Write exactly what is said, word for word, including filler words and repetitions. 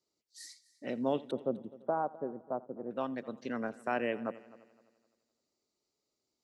È molto soddisfatta del fatto che le donne continuano a fare una